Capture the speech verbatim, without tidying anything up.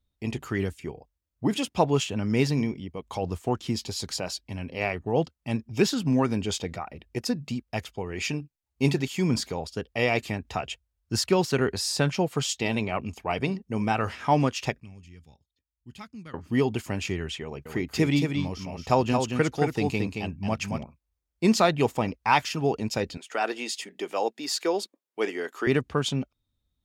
into Creative Fuel. We've just published an amazing new ebook called The Four Keys to Success in an A I World, and this is more than just a guide. It's a deep exploration into the human skills that A I can't touch, the skills that are essential for standing out and thriving, no matter how much technology evolves. We're talking about real differentiators here, like creativity, creativity emotional intelligence, intelligence critical, critical thinking, thinking, and much more. Inside, you'll find actionable insights and strategies to develop these skills, whether you're a creative person,